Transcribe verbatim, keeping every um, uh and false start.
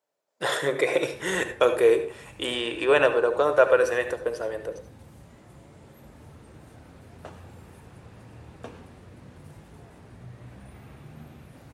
Ok, ok. Y, y bueno, pero ¿cuándo te aparecen estos pensamientos?